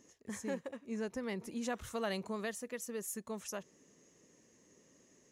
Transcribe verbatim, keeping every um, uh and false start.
Sim, exatamente. E já por falar em conversa, quero saber se conversaste